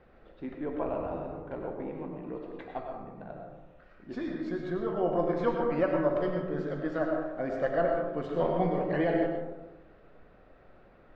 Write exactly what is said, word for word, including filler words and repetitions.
Sirvió para nada, nunca lo vimos, ni lo tocamos, ni nada. Sí, se sirvió como protección porque ya cuando Artemio empieza, empieza a destacar, pues todo el mundo lo quería.